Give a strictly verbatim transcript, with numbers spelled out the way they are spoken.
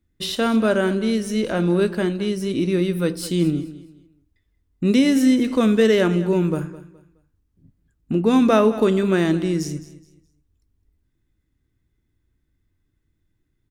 shamba la ndizi ameweka ndizi iliyoiva chini. Ndizi iko mbele ya mgomba. Mgomba uko nyuma ya ndizi.